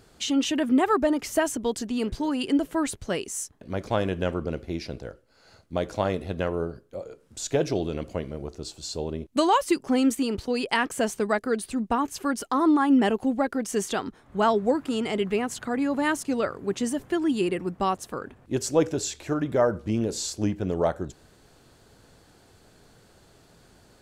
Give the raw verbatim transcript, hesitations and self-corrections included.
should have never been accessible to the employee in the first place. My client had never been a patient there. My client had never uh, scheduled an appointment with this facility. The lawsuit claims the employee accessed the records through Botsford's online medical record system while working at Advanced Cardiovascular, which is affiliated with Botsford. It's like the security guard being asleep in the records.